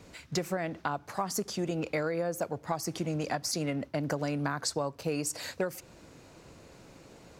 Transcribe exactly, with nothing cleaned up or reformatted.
different uh, prosecuting areas that were prosecuting the Epstein and, and Ghislaine Maxwell case. There are